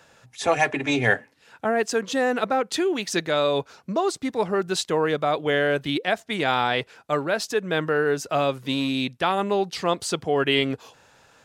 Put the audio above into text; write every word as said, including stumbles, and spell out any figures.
So happy to be here. All right, so Jen, about two weeks ago, most people heard the story about where the F B I arrested members of the Donald Trump-supporting